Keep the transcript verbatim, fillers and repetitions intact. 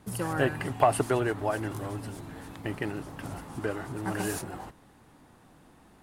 Or the possibility of widening roads and making it uh, better than okay. what it is now.